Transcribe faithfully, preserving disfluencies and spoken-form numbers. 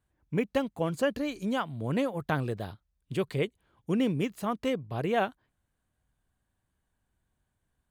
ᱢᱤᱫᱴᱟᱝ ᱠᱚᱱᱥᱟᱨᱴ ᱨᱮ ᱤᱧᱟᱹᱜ ᱢᱚᱱᱮᱭ ᱚᱴᱟᱝ ᱞᱮᱫᱟ ᱡᱚᱠᱷᱮᱡ ᱩᱱᱤ ᱢᱤᱫ ᱥᱟᱣᱛᱮ ᱵᱟᱨᱭᱟ